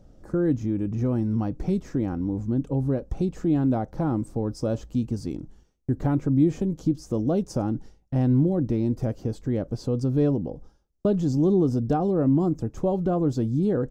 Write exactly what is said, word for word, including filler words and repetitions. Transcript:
encourage you to join my Patreon movement over at patreon.com forward slash geekazine. Your contribution keeps the lights on and more Day in Tech History episodes available. Pledge as little as a dollar a month or twelve dollars a year,